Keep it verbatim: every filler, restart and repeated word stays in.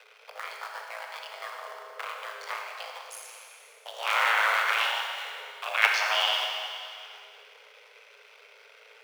in my home room, even though I have no time to do this. But yeah, I, and actually,